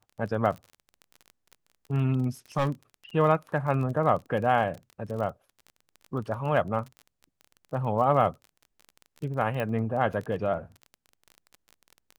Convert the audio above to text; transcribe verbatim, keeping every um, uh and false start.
อาจจะแบบ อืมซอมพิวรัตกระทันมันก็แบบเกิดได้อาจจะแบบหลุดจากห้องแลบเนาะแต่ผมว่าแบบอีกสาเหตุหนึ่งก็อาจจะเกิดจาก